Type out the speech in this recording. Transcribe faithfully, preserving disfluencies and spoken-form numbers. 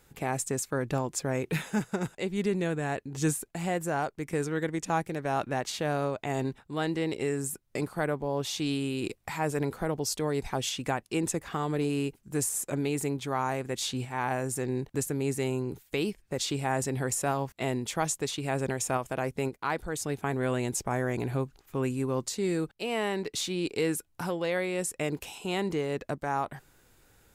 Cast is for adults, right? If you didn't know that, just heads up, because we're going to be talking about that show. And London is incredible. She has an incredible story of how she got into comedy, this amazing drive that she has, and this amazing faith that she has in herself and trust that she has in herself that I think I personally find really inspiring, and hopefully you will too. And she is hilarious and candid about